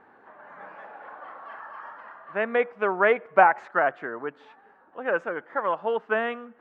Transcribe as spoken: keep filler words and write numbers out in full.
They make the rake back scratcher, which, look at this, so I cover the whole thing.